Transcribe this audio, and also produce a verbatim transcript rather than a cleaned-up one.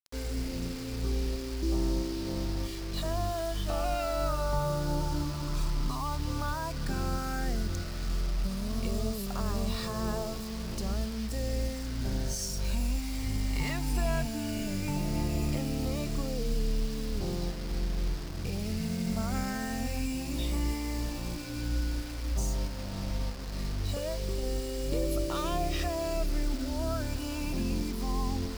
If I have rewarded evil